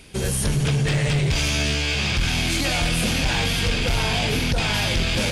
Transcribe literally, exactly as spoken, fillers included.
Listen to me.